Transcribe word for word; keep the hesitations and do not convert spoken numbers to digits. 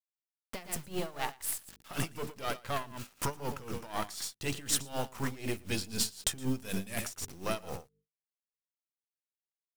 That's B O X. honeybook dot com, promo code BOX. Take your small creative business to the next level.